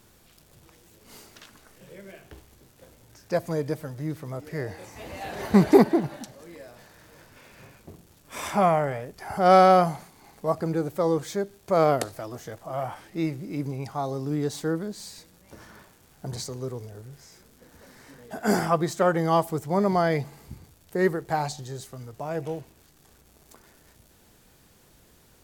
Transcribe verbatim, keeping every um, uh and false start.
It's definitely a different view from up here. All right. Uh, welcome to the fellowship, uh, or fellowship, uh, e- evening hallelujah service. I'm just a little nervous. I'll be starting off with one of my favorite passages from the Bible.